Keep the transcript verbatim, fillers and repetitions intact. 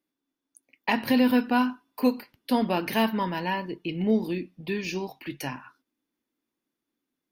Après le repas, Cook tomba gravement malade et mourut deux jours plus tard.